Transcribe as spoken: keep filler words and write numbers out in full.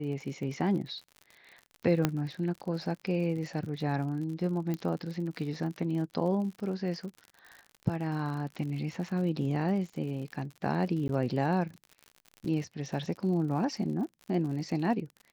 dieciséis años, pero no es una cosa que desarrollaron de un momento a otro, sino que ellos han tenido todo un proceso para tener esas habilidades de cantar y bailar y expresarse como lo hacen, ¿no? En un escenario.